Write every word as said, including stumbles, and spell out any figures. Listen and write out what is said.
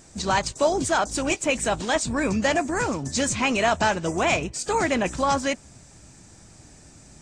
Latch folds up so it takes up less room than a broom. Just hang it up out of the way, store it in a closet,